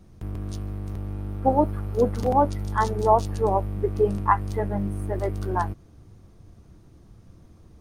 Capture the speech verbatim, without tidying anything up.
Both Woodward and Lothrop became active in civic life.